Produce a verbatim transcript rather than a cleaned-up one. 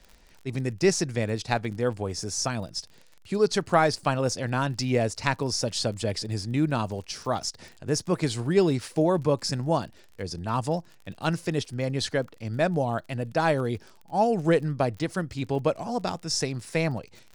leaving the disadvantaged having their voices silenced. Pulitzer Prize finalist Hernan Diaz tackles such subjects in his new novel, Trust. Now, this book is really four books in one. There's a novel, an unfinished manuscript, a memoir, and a diary, all written by different people, but all about the same family.